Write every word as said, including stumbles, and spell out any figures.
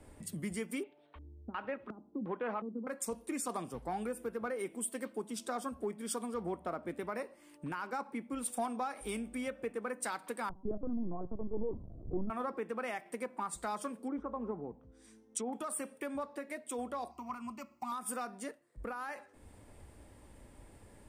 BJP তাদের প্রাপ্ত ভোটের হার হতে পারে ছত্রিশ শতাংশ, কংগ্রেস পেতে পারে একুশ থেকে পঁচিশটা আসন, পঁয়ত্রিশ শতাংশ ভোট তারা পেতে পারে। নাগা পিপুলস ফ্রন্ট বা এনপিএফ পেতে পারে চার থেকে আশি আসন, নয় শতাংশ ভোট। অন্যান্যরা পেতে পারে এক থেকে পাঁচটা আসন, কুড়ি শতাংশ ভোট। চৌঠা সেপ্টেম্বর থেকে চৌঠা অক্টোবরের মধ্যে পাঁচ রাজ্যের প্রায়